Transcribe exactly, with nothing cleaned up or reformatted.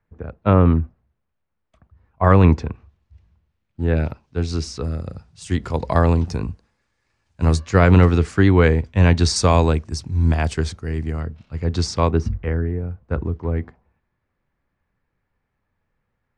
that. Um, Arlington. Yeah, there's this uh, street called Arlington. And I was driving over the freeway, and I just saw, like, this mattress graveyard. Like, I just saw this area that looked like